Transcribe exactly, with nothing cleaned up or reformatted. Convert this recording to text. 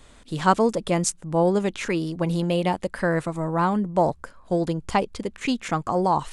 He huddled against the bole of a tree when he made out the curve of a round bulk holding tight to the tree trunk aloft.